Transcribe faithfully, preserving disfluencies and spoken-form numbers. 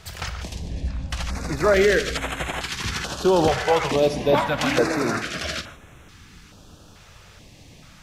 He's right here. Two of them, both of us. That's definitely the two.